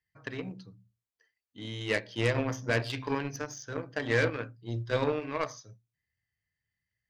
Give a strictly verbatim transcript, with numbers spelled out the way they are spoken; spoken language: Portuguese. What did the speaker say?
Trento, e aqui é uma cidade de colonização italiana, então, nossa,